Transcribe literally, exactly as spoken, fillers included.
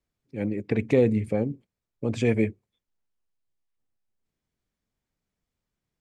يعني التركايه دي، فاهم؟ وانت شايف ايه؟